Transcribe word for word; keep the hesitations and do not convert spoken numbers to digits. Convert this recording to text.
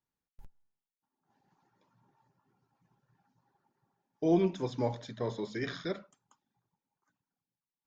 Und was macht sie da so sicher?